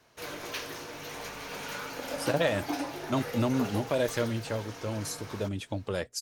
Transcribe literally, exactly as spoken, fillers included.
É, não, não, não parece realmente algo tão estupidamente complexo.